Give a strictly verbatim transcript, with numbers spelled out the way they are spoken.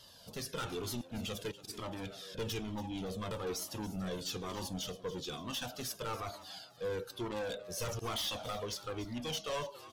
w tej sprawie. Rozumiem, że w tej sprawie będziemy mogli rozmawiać, jest trudna i trzeba rozmyć odpowiedzialność, a w tych sprawach, które zawłaszcza Prawo i Sprawiedliwość, to